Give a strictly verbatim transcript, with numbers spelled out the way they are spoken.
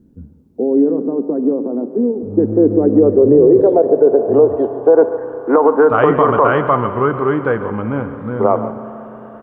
Ο Ιερός Ναός του Αγίου Αθανασίου και ξέρεις του Αγίου Αντωνίου. Είχαμε αρκετές εκδηλώσεις και στις Σέρρες λόγω της. Τα είπαμε, τα είπαμε, πρωί-πρωί τα είπαμε, ναι. ναι. Μπράβο.